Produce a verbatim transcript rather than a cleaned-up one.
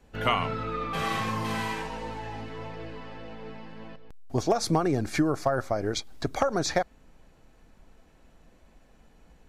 With less money and fewer firefighters, departments have